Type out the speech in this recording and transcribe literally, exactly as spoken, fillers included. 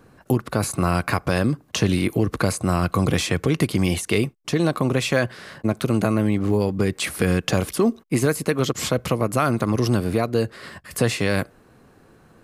Urbcast na K P M, czyli Urbcast na Kongresie Polityki Miejskiej, czyli na kongresie, na którym dane mi było być w czerwcu. I z racji tego, że przeprowadzałem tam różne wywiady, chcę się